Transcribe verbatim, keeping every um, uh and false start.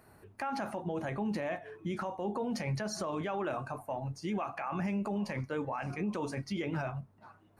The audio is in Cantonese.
監察服務提供者，以確保工程質素優良及防止或減輕工程對環境造成之影響